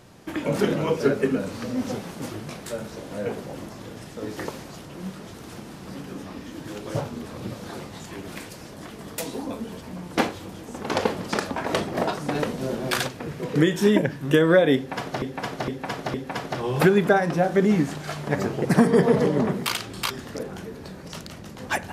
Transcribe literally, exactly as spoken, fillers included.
Michi, get ready. Really bad in Japanese.